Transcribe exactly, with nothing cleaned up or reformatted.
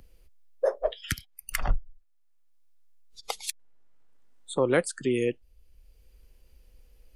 So let's create